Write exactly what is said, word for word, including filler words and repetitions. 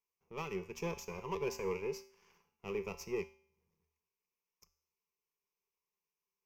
value of the church there. I'm not going to say what it is. I'll leave that to you.